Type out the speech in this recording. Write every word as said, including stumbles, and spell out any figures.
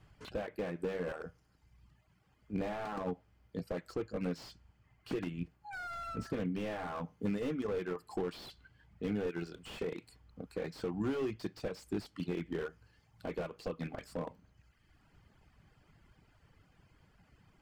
that guy there. Now, if I click on this kitty, it's going to meow. In the emulator, of course, the emulator doesn't shake. Okay, so really to test this behavior, I got to plug in my phone.